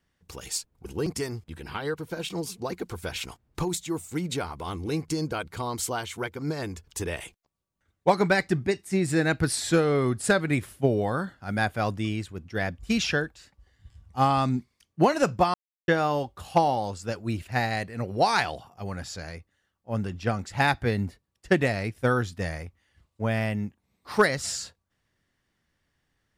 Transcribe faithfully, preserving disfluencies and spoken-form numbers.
place. With LinkedIn, you can hire professionals like a professional. Post your free job on linkedin.com slash recommend today. Welcome back to Bit Season episode seventy-four. I'm F L Ds with Drab T-shirt. Um, one of the bombshell calls that we've had in a while, I want to say, on the Junks happened today, Thursday, when Chris